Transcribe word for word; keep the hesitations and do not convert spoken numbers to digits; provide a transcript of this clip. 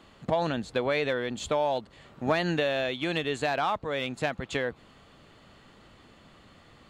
components, the way they're installed, when the unit is at operating temperature,